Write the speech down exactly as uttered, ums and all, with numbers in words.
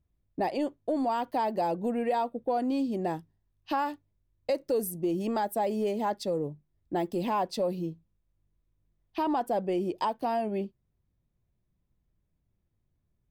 na ụmụaka ga-agụrịrị akwụkwọ n'ihi na ha etozubeghị ịmata ihe ha chọrọ na nke ha achọghị. Ha amatabeghị aka nri